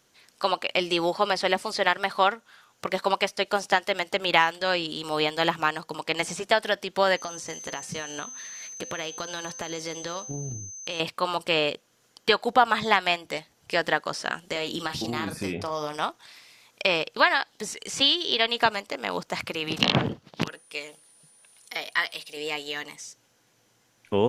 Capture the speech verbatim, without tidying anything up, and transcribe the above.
Como que el dibujo me suele funcionar mejor porque es como que estoy constantemente mirando y, y moviendo las manos, como que necesita otro tipo de concentración, ¿no? Que por ahí cuando uno está leyendo Mm. eh, es como que te ocupa más la mente que otra cosa, de Uy, imaginarte sí. todo, ¿no? Eh, y bueno, pues, sí, irónicamente me gusta escribir igual, porque eh, a- escribía guiones.